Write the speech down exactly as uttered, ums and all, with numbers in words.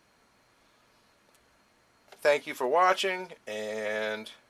Thank you for watching, and